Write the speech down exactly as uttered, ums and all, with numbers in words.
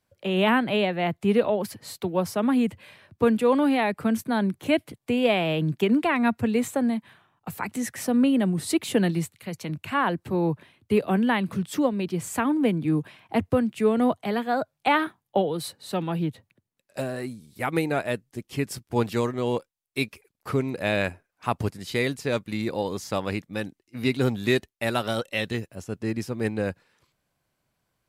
æren af at være dette års store sommerhit. Buongiorno her er kunstneren Kid. Det er en genganger på listerne, og faktisk så mener musikjournalist Christian Karl på det online kulturmedie Soundvenue, at Buongiorno allerede er årets sommerhit. Uh, jeg mener, at The Kids Buongiorno ikke kun er, har potentiale til at blive årets sommerhit, men i virkeligheden lidt allerede er det. Altså, det er ligesom en, uh,